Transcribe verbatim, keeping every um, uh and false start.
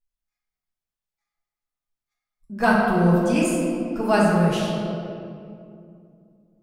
Готовьтесь к возвращению.